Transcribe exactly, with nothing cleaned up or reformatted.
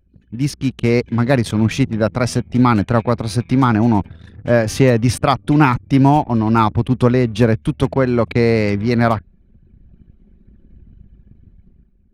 dischi che magari sono usciti da tre settimane, tre o quattro settimane, uno eh, si è distratto un attimo o non ha potuto leggere tutto quello che viene raccontato